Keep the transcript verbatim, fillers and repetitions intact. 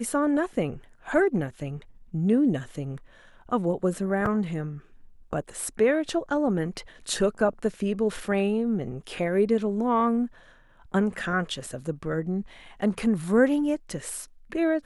He saw nothing, heard nothing, knew nothing of what was around him. But the spiritual element took up the feeble frame and carried it along, unconscious of the burden, and converting it to spirit